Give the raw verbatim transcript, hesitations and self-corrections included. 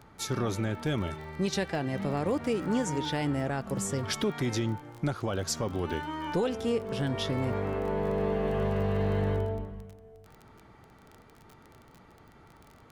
Розныя тэмы, нечаканыя павароты, незвычайныя ракурсы. Штотыдзень на хвалях свабоды. Толькі жанчыны.